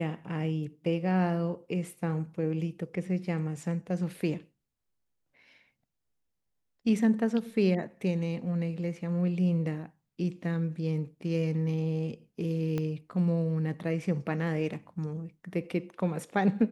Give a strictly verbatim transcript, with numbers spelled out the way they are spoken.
Ya ahí pegado está un pueblito que se llama Santa Sofía. Y Santa Sofía tiene una iglesia muy linda y también tiene eh, como una tradición panadera, como de que comas pan.